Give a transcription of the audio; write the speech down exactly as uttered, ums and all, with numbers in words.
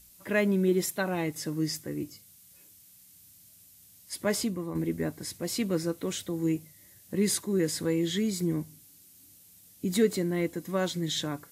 по крайней мере, старается выставить. Спасибо вам, ребята, спасибо за то, что вы, рискуя своей жизнью, идете на этот важный шаг.